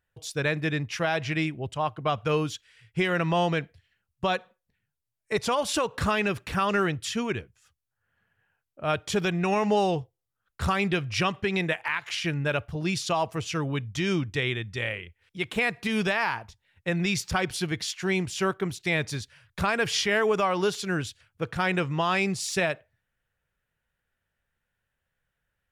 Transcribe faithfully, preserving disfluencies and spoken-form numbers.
that ended in tragedy. We'll talk about those here in a moment. But it's also kind of counterintuitive uh, to the normal kind of jumping into action that a police officer would do day to day. You can't do that in these types of extreme circumstances. Kind of share with our listeners the kind of mindset